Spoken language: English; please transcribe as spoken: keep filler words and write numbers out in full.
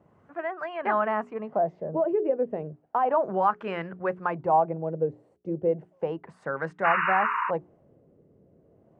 confidently and yeah. no one asks you any questions. Well, here's the other thing. I don't walk in with my dog in one of those stupid fake service dog vests. Like,